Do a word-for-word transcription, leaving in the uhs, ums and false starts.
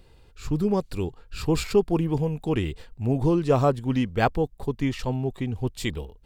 শুধুমাত্র শস্য পরিবহন করে মুঘল জাহাজগুলি ব্যাপক ক্ষতির সম্মুখীন হচ্ছিল।